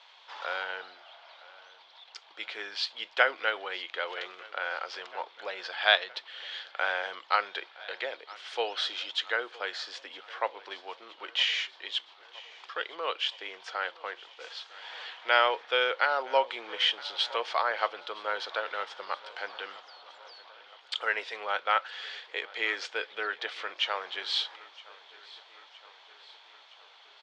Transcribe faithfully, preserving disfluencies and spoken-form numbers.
um, because you don't know where you're going, uh, as in what lays ahead, um, and it, again it forces you to go places that you probably wouldn't, which is pretty much the entire point of this. Now, there are logging missions and stuff. I haven't done those. I don't know if they're map dependent or anything like that. It appears that there are different challenges.